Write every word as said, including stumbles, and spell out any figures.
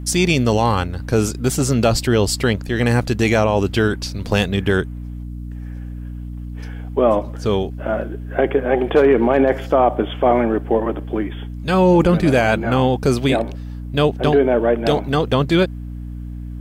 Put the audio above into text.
seeding the lawn, because this is industrial strength. You're going to have to dig out all the dirt and plant new dirt. Well, so uh, I can I can tell you my next stop is filing a report with the police. No, don't do that. No, because we... Yeah, no, I'm don't, doing that right now. Don't, no, don't do it.